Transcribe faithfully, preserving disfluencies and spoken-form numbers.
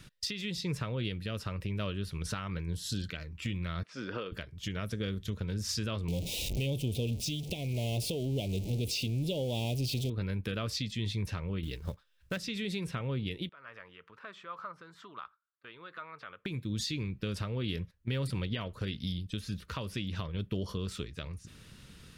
细菌性肠胃炎比较常听到的就是什么沙门氏杆菌啊、志贺杆菌啊，这个就可能是吃到什么没有煮熟的鸡蛋啊、受污染的那个禽肉啊，这些就可能得到细菌性肠胃炎齁。那细菌性肠胃炎一般来讲也不太需要抗生素啦，对，因为刚刚讲的病毒性的肠胃炎没有什么药可以医，就是靠自己好，你就多喝水这样子。